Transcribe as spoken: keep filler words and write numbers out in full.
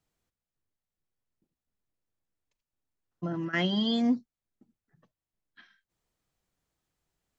Bermain